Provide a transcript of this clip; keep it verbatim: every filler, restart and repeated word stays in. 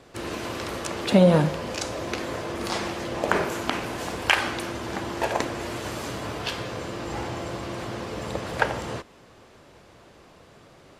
ใช่ยัง